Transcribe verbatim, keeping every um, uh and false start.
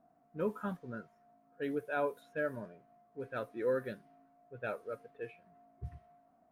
No compliments. Pray without ceremony, without the organ, without repetition.